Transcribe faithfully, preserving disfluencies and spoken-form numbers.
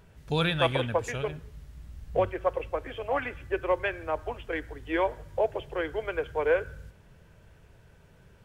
Μπορεί να γίνουν επεισόδια. Ότι θα προσπαθήσουν όλοι οι συγκεντρωμένοι να μπουν στο Υπουργείο, όπως προηγούμενες φορές,